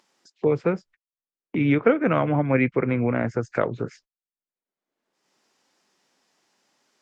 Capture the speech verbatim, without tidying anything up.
cosas. Y yo creo que no vamos a morir por ninguna de esas causas.